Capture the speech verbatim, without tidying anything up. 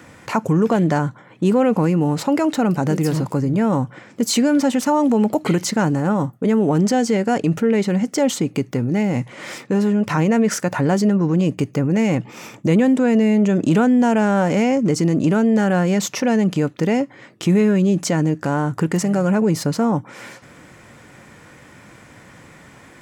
다 골로 간다. 이거를 거의 뭐 성경처럼 받아들였었거든요. 그렇죠. 근데 지금 사실 상황 보면 꼭 그렇지가 않아요. 왜냐하면 원자재가 인플레이션을 해지할 수 있기 때문에 그래서 좀 다이나믹스가 달라지는 부분이 있기 때문에 내년도에는 좀 이런 나라에 내지는 이런 나라에 수출하는 기업들의 기회 요인이 있지 않을까 그렇게 생각을 하고 있어서